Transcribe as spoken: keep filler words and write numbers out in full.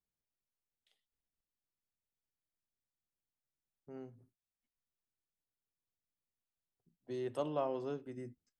مم. بيطلع وظائف جديدة.